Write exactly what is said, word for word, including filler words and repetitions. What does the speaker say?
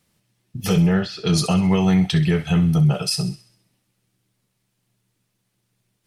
The nurse is unwilling to give him the medicine.